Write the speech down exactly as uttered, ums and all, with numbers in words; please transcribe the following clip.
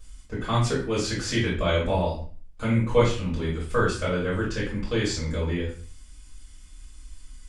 The concert was succeeded by a ball, unquestionably the first that had ever taken place in Galicia.